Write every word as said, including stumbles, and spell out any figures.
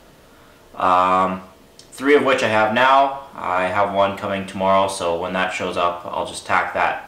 Um, three of which I have now. I have one coming tomorrow, so when that shows up, I'll just tack that